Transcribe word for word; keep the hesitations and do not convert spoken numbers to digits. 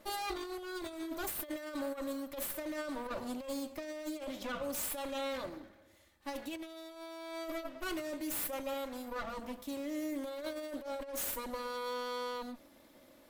السلام ومنك السلام وإليك يرجع السلام هجنا ربنا بالسلام وأدخلنا دار السلام.